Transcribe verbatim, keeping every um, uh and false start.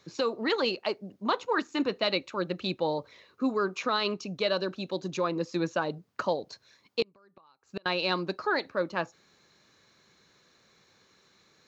So really, I, much more sympathetic toward the people who were trying to get other people to join the suicide cult in Bird Box than I am the current protest.